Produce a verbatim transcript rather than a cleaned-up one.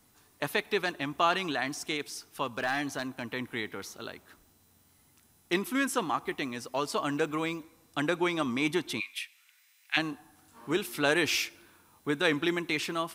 effective and empowering landscapes for brands and content creators alike. Influencer marketing is also undergoing, undergoing a major change and will flourish with the implementation of